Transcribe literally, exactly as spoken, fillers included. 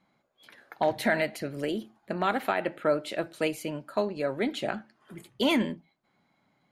Alternatively, the modified approach of placing Coleorrhyncha within